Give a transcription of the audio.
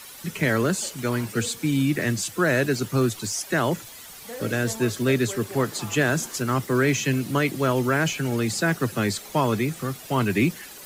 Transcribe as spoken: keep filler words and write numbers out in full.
careless, going for speed and spread as opposed to stealth. But as this latest report suggests, an operation might well rationally sacrifice quality for quantity.